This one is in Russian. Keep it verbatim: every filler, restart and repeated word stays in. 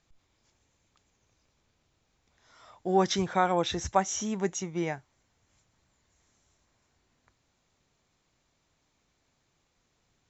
очень хороший спасибо тебе